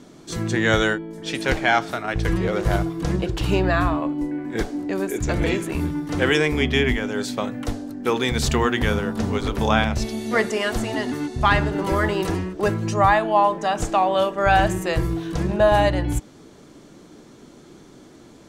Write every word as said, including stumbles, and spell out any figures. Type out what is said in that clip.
together. She took half and I took the other half. It came out. It, it was it's amazing. amazing. Everything we do together is fun. Building the store together was a blast. We're dancing at five in the morning with drywall dust all over us and mud and